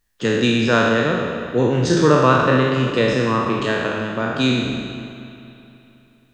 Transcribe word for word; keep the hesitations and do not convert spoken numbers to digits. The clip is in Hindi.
जल्दी वीज़ा आ जाएगा और उनसे थोड़ा बात कर लें कि कैसे वहाँ पे क्या करना है बाकी